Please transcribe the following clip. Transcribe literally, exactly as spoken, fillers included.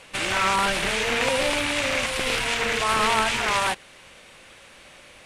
Nahi